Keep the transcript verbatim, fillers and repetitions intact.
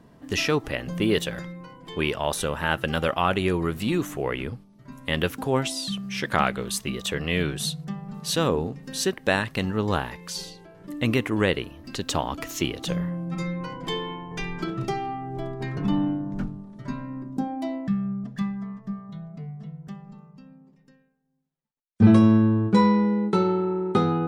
the Chopin Theater. We also have another audio review for you, and of course, Chicago's theater news. So, sit back and relax, and get ready to talk theater.